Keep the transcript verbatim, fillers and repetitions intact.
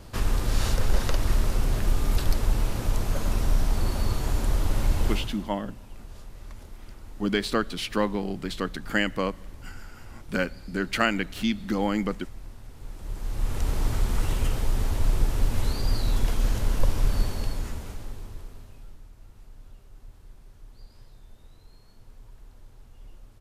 Push too hard, where they start to struggle, they start to cramp up, that they're trying to keep going, but they're